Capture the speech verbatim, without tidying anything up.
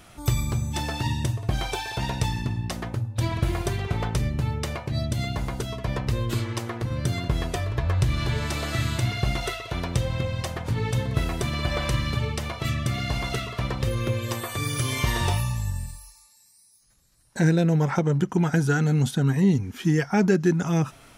أهلا ومرحبا بكم أعزائنا المستمعين في عدد آخر